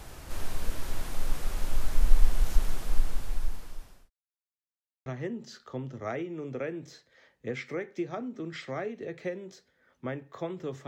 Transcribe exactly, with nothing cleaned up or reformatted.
Händ kommt rein und rennt, er streckt die Hand und schreit, er kennt mein Konto